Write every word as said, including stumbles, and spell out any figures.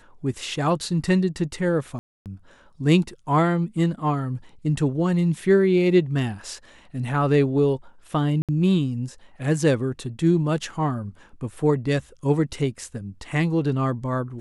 with shouts intended to terrify them, linked arm in arm into one infuriated mass, and how they will find means, as ever, to do much harm before death overtakes them, tangled in our barbed